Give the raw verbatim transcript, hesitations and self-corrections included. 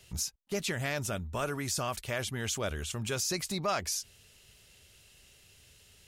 Get your hands on buttery soft cashmere sweaters from just sixty bucks.